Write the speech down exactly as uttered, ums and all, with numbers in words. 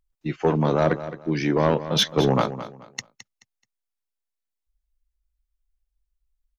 i forma d'arc ogival escalonat.